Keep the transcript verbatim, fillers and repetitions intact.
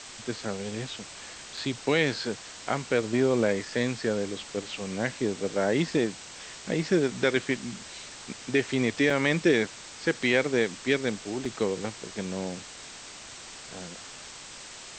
de saber eso. Sí, pues han perdido la esencia de los personajes, ¿verdad? Ahí se, ahí se de- de- definitivamente se pierde, pierden público, ¿verdad? Porque no, ah,